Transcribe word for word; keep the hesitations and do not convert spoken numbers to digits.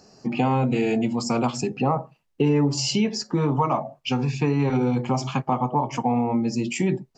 bien, les niveaux salaires, c'est bien. Et aussi parce que, voilà, j'avais fait euh, classe préparatoire durant mes études.